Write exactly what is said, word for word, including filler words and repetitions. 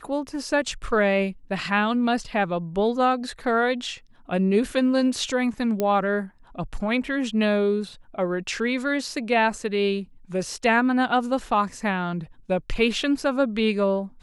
Equal to such prey, the hound must have a bulldog's courage, a Newfoundland's strength in water, a pointer's nose, a retriever's sagacity, the stamina of the foxhound, the patience of a beagle,